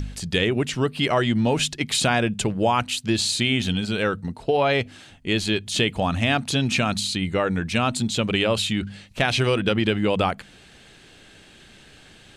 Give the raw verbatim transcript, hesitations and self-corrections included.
today. Which rookie are you most excited to watch this season? Is it Eric McCoy? Is it Saquon Hampton, Chauncey Gardner-Johnson, somebody else? You cast your vote at W W L dot com.